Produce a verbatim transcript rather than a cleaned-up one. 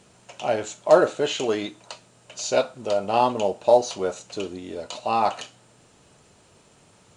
I've artificially set the nominal pulse width to the uh, clock